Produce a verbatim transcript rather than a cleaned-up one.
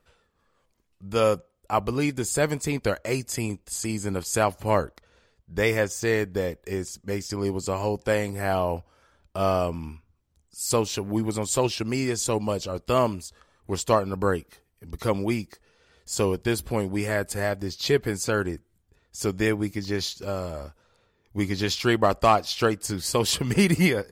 the I believe the seventeenth or eighteenth season of South Park, they had said that it's basically it was a whole thing how um, social we was on social media so much our thumbs were starting to break and become weak. So at this point we had to have this chip inserted so then we could just uh, we could just stream our thoughts straight to social media